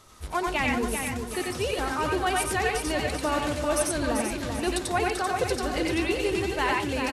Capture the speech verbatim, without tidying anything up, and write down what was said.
On canvas, Katrina, otherwise slightly about her personal life, looked quite comfortable in revealing the fact later.